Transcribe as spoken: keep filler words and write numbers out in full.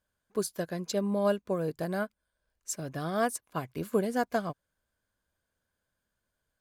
पुस्तकांचें मोल पळयतना सदांच फाटीं फुडें जातां हांव.